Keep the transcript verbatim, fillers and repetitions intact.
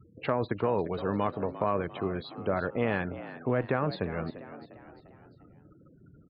Charles de Gaulle was a remarkable father to his daughter Anne, who had Down syndrome.